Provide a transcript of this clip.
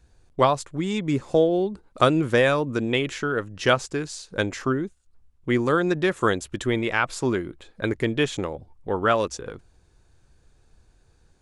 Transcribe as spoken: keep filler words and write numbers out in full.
Whilst we behold unveiled the nature of justice and truth, we learn the difference between the absolute and the conditional or relative.